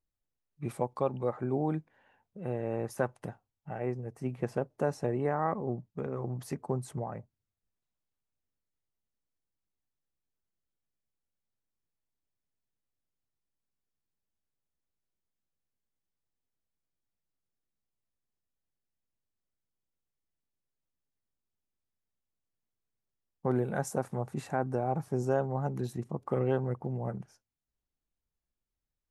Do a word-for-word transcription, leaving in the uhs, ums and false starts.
بيفكر بحلول آه ثابتة، عايز نتيجة ثابتة سريعة وب- وبسيكونس معين. وللأسف ما فيش حد يعرف ازاي المهندس يفكر غير ما يكون مهندس.